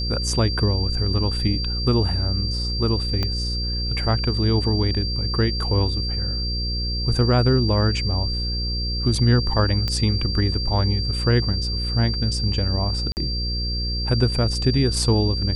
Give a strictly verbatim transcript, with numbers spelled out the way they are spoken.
That slight girl with her little feet, little hands, little face, attractively overweighted by great coils of hair, with a rather large mouth, whose mere parting seemed to breathe upon you the fragrance of frankness and generosity, had the fastidious soul of an